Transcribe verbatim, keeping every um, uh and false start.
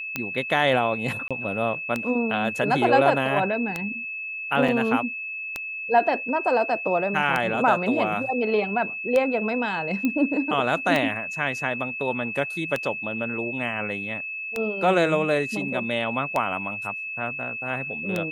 อยู่ใกล้ๆเราอย่างเงี้ยเหมือนว่ามันอืมอ่าฉันน่าหิวแล้วนะจะแล้วแต่ตัวด้วยไหมอะอืมไรนะครับแล้วแต่น่าจะแล้วแต่ตัวด้วยไหมใช่คะแล้วแต่ตัว บ่าวมิ้นเห็นเพื่อนมินเลี้ยงแบบเรียกยังไม่มาเลย อ๋อแล้วแต่ฮะใช่ใช่บางตัวมันก็ขี้ประจบเหมือนมันรู้งานอะไรเงี้ย อืมก็เลยเราเลยชิบางตัวนกับแมวมากกว่าละมั้งครับถ้าถ้าถ้าให้ผมเลือกอืม